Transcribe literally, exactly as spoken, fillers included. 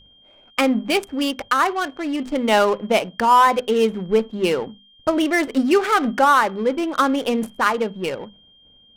And this week, I want for you to know that God is with you. Believers, you have God living on the inside of you.